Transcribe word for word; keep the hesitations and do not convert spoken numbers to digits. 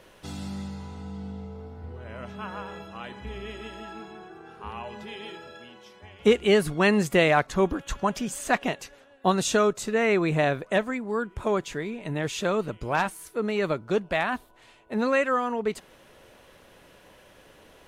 Where have I been? How did we change? It is Wednesday, October twenty-second. On the show today, we have Every Word Poetry and their show, The Blasphemy of a Good Bath. And then later on, we'll be... T-